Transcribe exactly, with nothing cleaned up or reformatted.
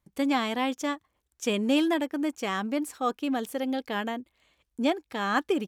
അടുത്ത ഞായറാഴ്ച ചെന്നൈയിൽ നടക്കുന്ന ചാമ്പ്യൻസ് ഹോക്കി മത്സരങ്ങൾ കാണാൻ ഞാൻ കാത്തിരി